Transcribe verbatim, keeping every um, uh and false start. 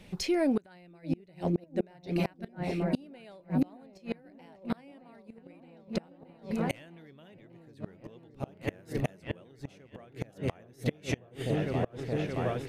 Volunteering with I M R U to help make the magic happen. Email volunteer at I M R U radio dot org. And a reminder, because we're a global podcast as well as a show broadcast by the station,